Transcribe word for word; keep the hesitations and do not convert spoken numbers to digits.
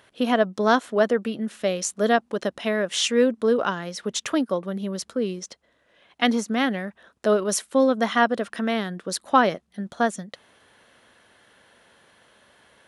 He had a bluff, weather-beaten face lit up with a pair of shrewd blue eyes which twinkled when he was pleased, and his manner, though it was full of the habit of command, was quiet and pleasant.